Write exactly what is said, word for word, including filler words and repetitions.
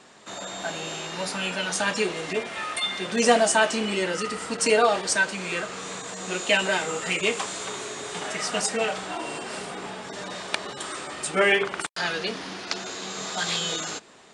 अनि मसँग एकजना साथी हुनुहुन्थ्यो त्यो दुईजना साथी मिलेर चाहिँ त्यो फुच्चे र अर्को साथी मिलेर मेरो क्यामेराहरू उठाइदिए त्यसपछि it's very अनि